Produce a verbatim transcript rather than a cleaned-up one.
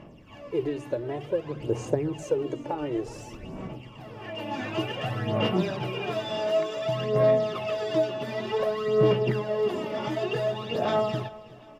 It is the method of the saints and the pious.